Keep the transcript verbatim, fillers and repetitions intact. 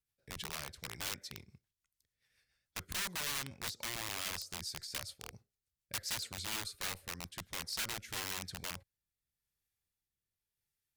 in July twenty nineteen. The program was only modestly successful. Excess reserves fell from two point seven trillion dollars to one